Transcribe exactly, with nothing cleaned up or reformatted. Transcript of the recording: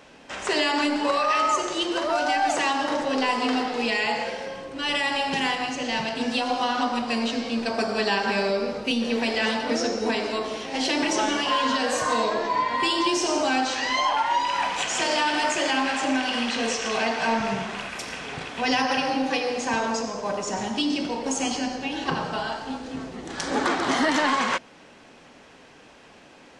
Salamat po. At sa team ko po, dyan kasama ko po laging magpuyat. Maraming maraming salamat. Hindi ako makakapunta ng shooting kapag wala kayo. Thank you. Kailangan ko sa buhay ko. At syempre sa mga angels ko, thank you so much. Salamat, salamat sa mga angels ko. At um, wala pa rin po kayong isawang sumuporta sa akin. Thank you po. Pasensya na po may haba. Thank you.